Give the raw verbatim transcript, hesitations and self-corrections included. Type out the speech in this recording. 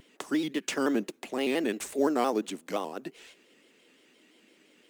predetermined plan and foreknowledge of God,